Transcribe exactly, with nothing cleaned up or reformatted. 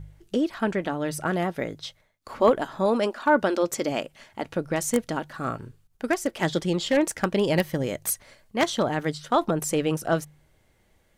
eight hundred dollars on average. Quote a home and car bundle today at Progressive dot com. Progressive Casualty Insurance Company and Affiliates. National average twelve-month savings of